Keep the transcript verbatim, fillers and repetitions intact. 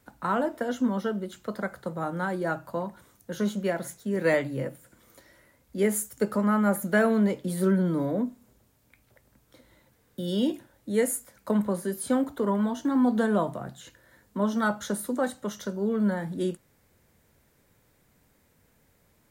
ale też może być potraktowana jako rzeźbiarski relief. Jest wykonana z wełny i z lnu i jest kompozycją, którą można modelować. Można przesuwać poszczególne jej